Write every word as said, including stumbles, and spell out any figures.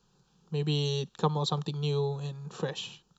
maybe come out something new and fresh.